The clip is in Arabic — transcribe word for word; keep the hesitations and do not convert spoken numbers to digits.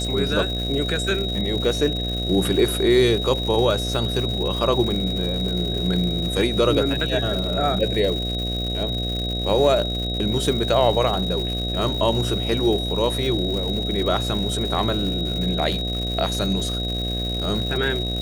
اسمه ايه ده؟ بالظبط نيوكاسل. نيوكاسل. وفي الاف اي كاب هو اساسا خرجوا خرجوا من من من فريق درجه من ثانيه اه بدري قوي. تمام. فهو الموسم بتاعه عباره عن دوري. تمام. اه موسم حلو وخرافي وممكن يبقى احسن موسم اتعمل من اللعيب، احسن نسخه. تمام. تمام